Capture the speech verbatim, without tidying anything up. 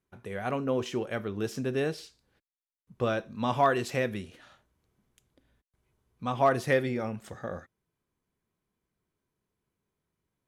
there. I don't know if she'll ever listen to this, but my heart is heavy. My heart is heavy um for her.